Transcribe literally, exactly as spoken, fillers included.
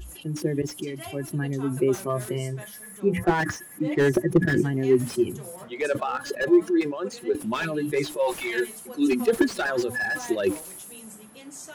and service geared towards minor league baseball fans. Each box features a different minor league team. You get a box every three months with minor league baseball gear, including different styles of hats like